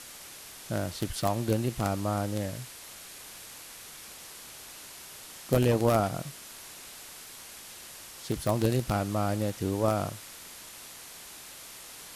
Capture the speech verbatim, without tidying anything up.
สิบสองเดือนที่ผ่านมาเนี่ยก็เรียกว่าสิบสองเดือนที่ผ่านมาเนี่ยถือว่า